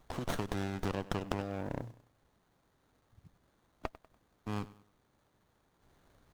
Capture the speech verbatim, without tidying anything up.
contre des, des rappeurs blancs. Euh... Mm.